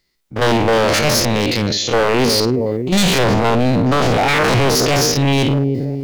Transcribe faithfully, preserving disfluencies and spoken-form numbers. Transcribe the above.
They were fascinating stories, each of them not out of his destiny.